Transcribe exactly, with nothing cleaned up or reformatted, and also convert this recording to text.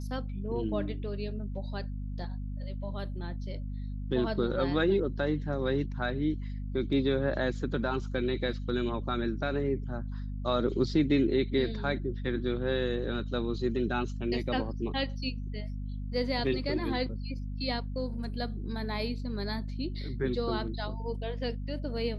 सब लोग ऑडिटोरियम में बहुत डांस करे, बहुत नाचे, बहुत बिल्कुल, मजा अब आया वही था। होता ही था, वही था ही। क्योंकि जो है ऐसे तो डांस करने का स्कूल में मौका मिलता नहीं था। और उसी दिन एक ये था हम्म। कि फिर जो है मतलब उसी दिन डांस करने का सब बहुत म... हर चीज से, जैसे आपने कहा बिल्कुल ना, हर बिल्कुल चीज की आपको मतलब मनाही से मना थी, जो बिल्कुल आप बिल्कुल चाहो वो कर सकते हो, तो वही